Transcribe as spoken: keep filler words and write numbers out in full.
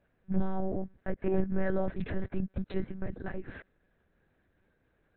Wow, I think I've met a lot of interesting teachers in my life.